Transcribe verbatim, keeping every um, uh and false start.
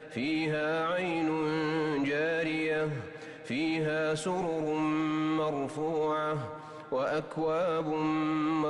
فيها عين جارية فيها سرر مرفوعة وأكواب